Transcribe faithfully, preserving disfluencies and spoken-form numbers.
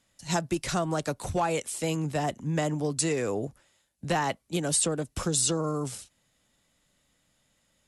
have become like a quiet thing that men will do that, you know, sort of preserve